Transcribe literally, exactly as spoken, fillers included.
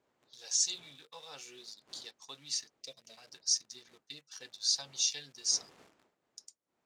La cellule orageuse qui a produit cette tornade s'est développée près de Saint-Michel-des-Saints.